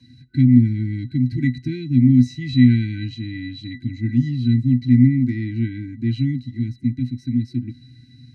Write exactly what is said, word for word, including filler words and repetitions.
comme, euh, comme tout lecteur, moi aussi, j'ai, j'ai, j'ai, quand je lis, j'invente les noms des, des gens qui ne correspondent pas forcément à ceux de l'autre.